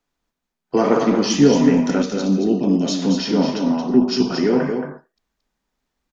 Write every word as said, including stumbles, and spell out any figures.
La retribució mentre es desenvolupen les funcions en el grup superior